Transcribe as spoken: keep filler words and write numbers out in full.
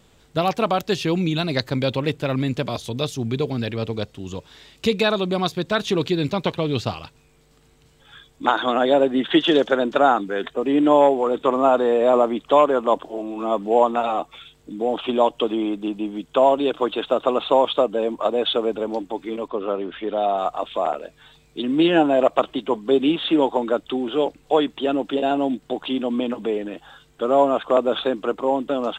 Dall'altra parte c'è un Milan che ha cambiato letteralmente passo da subito quando è arrivato Gattuso. Che gara dobbiamo aspettarci? Lo chiedo intanto a Claudio Sala. Ma è una gara difficile per entrambe. Il Torino vuole tornare alla vittoria dopo una buona, un buon filotto di, di, di vittorie, poi c'è stata la sosta, adesso vedremo un pochino cosa riuscirà a fare. Il Milan era partito benissimo con Gattuso, poi piano piano un pochino meno bene, però è una squadra sempre pronta, è una